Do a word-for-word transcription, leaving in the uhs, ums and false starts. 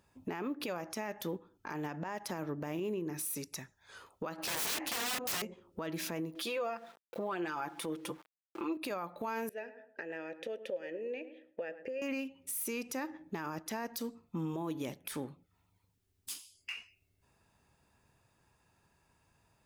na mke wa tatu ana bata arobaini na sita. Wake wake wote walifanikiwa kuwa na watoto. Mke wa kwanza ana watoto wanne, wa pili sita na watatu mmoja tu.